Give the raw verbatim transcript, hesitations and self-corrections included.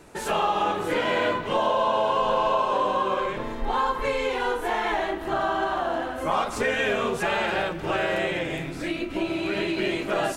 Songs employ, while fields and floods, rocks, hills, and plains repeat, repeat the